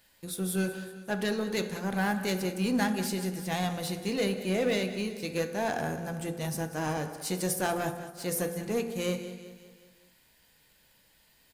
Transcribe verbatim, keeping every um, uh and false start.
수수 답del롱데 타가란테 제디 나게 시제데 자야마 시딜레 계베기 지게다 남주된사다 시제사바 시사진데 게